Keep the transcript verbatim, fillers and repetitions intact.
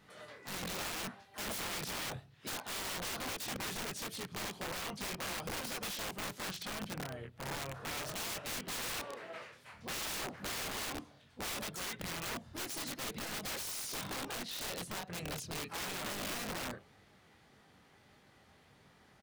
Welcome to Business Tipsy Political Roundtable. Who's at the show for the first time tonight? A lot of We have a great panel. We have such a great panel. There's so much shit is happening this week. I know.